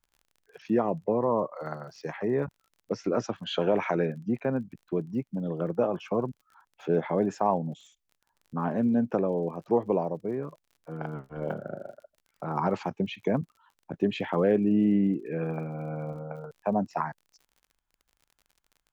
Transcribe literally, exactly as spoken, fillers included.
في عبارة آآ سياحية، بس للأسف مش شغّالة حاليًا، دي كانت بتودّيك من الغردقة لشرم في حوالي ساعة ونُص، مع إن أنت لو هتروح بالعربية آآ عارف هتمشي كام؟ هتمشي حوالي آآ تمن ساعات.